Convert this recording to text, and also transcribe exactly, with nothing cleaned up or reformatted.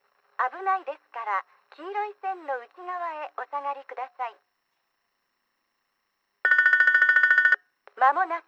危ないですから、黄色い線の内側へお下がりください。まもなく